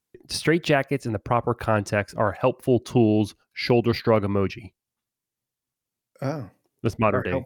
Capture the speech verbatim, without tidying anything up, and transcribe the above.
straitjackets in the proper context are helpful tools, shoulder shrug emoji. Oh. That's modern day.